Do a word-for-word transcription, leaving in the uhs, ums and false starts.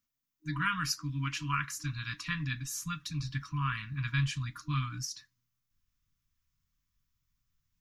The grammar school which Laxton had attended slipped into decline and eventually closed.